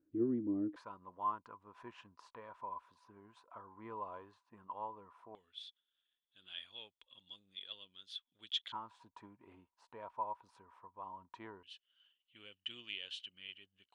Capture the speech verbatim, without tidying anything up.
Your remarks on the want of efficient staff officers are realized in all their force, and I hope among the elements which constitute a staff officer for volunteers, you have duly estimated the